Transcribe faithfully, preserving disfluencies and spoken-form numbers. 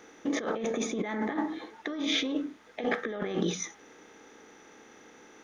estis sidanta, tuj ŝi ekploregis.